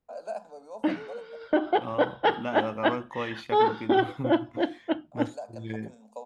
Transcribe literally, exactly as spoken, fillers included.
لا ما بيوفر البلد بقى. اه لا ده قرار كويس شكله كده. بس لا كان حاكم